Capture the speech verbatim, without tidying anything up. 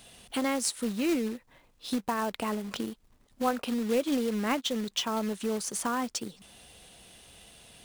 And as for you," he bowed gallantly, "one can readily imagine the charm of your society."